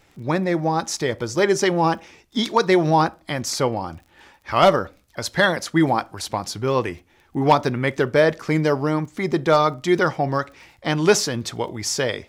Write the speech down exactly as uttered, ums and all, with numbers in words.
when they want, stay up as late as they want, eat what they want, and so on. However, as parents, we want responsibility. We want them to make their bed, clean their room, feed the dog, do their homework, and listen to what we say.